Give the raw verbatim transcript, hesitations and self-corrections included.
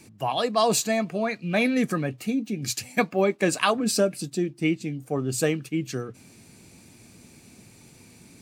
volleyball standpoint, mainly from a teaching standpoint, because I was substitute teaching for the same teacher